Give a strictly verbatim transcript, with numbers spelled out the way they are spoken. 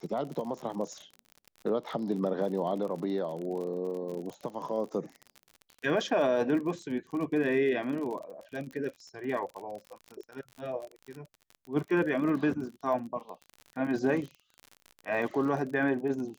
العيال بتوع مسرح مصر، الواد حمدي المرغني وعلي ربيع ومصطفى خاطر. يا باشا دول بص بيدخلوا كده ايه، يعملوا افلام كده في السريع وخلاص، مسلسلات بقى كده، وغير كده بيعملوا البيزنس بتاعهم بره، فاهم ازاي؟ يعني كل واحد بيعمل البيزنس